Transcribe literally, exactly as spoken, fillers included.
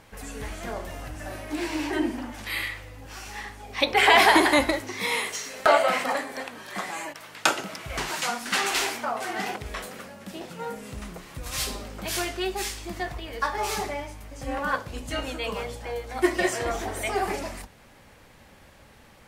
はい。え、これ T シャツ着せちゃっていいですか？あ、大丈夫です。これは一応にねん限定の。